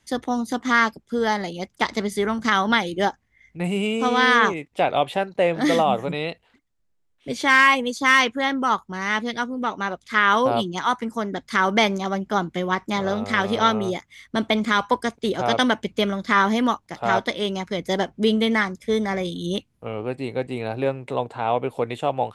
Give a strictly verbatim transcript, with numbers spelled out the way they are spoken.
เสื้อผงเสื้อผ้ากับเพื่อนอะไรเงี้ยกะจะไปซื้อรองเท้าใหม่ด้วยนี่เพราะว่าจัดออปชั่นเต็มตลอดคนนี้ไม่ใช่ไม่ใช่เพื่อนบอกมาเพื่อนอ้อเพิ่งบอกมาแบบเท้าอย่างเงี้ยครับอ้อเป็นคนแบบเท้าแบนไงวันก่อนไปวัดไงอ่แล้วรองเท้าที่อ้อามีอ่ะมันเป็นเท้าปกติอ้อก็ต้องแบบครับไปเตรียมรองเท้าให้เหมาะกับเท้าตัวเองครับไงเผื่อจะแบบวิ่งได้นานขึ้นอะไรอย่างงี้ เออก็จริงก็จริงนะเรื่องรองเท้าเป็นคนที่ชอบมอง